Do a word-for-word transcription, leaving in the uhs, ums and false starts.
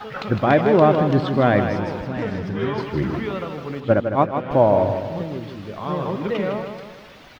The Bible often describes this plan as a mystery, but Apostle Paul